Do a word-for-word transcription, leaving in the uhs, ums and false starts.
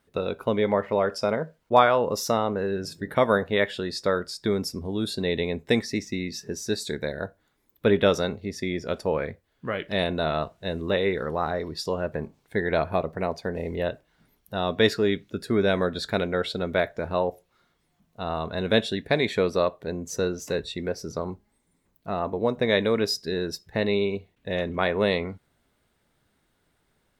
the Columbia Martial Arts Center. While Assam is recovering, he actually starts doing some hallucinating and thinks he sees his sister there, but he doesn't. He sees Atoy. Right. And uh, and Lei or Lai, we still haven't figured out how to pronounce her name yet. Uh, basically, the two of them are just kind of nursing him back to health. Um, and eventually Penny shows up and says that she misses him. Uh, but one thing I noticed is Penny and Mai Ling,